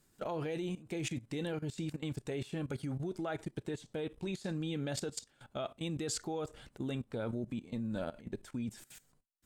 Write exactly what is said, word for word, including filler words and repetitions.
already. In case you didn't receive an invitation but you would like to participate, please send me a message uh, in Discord. The link uh, will be in, uh, in the tweet